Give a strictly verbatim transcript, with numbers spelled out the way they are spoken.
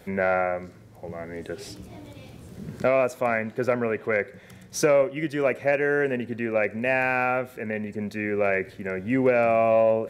And, um, hold on, let me just, oh, that's fine, because I'm really quick. So you could do like header, and then you could do like nav, and then you can do like, you know, U L,